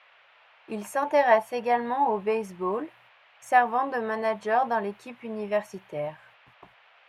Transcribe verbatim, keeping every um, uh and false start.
Il s'intéresse également au baseball, servant de manager dans l'équipe universitaire.